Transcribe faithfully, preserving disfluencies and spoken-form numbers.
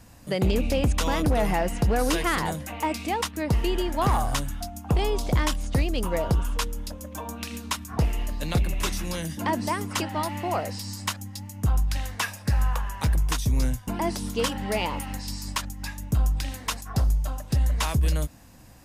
The new FaZe Clan Warehouse, where we have a dope graffiti wall, phased out streaming rooms, and I can put you in a basketball court, I can put you in a skate ramp. I've been a